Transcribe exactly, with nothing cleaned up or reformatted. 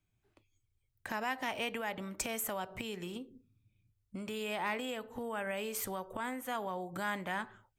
Kabaka Edward Mutesa wa pili ndiye aliyekuwa rais wa kwanza wa Uganda